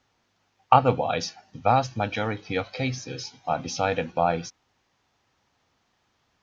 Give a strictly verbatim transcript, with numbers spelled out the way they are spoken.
Otherwise, the vast majority of cases are decided by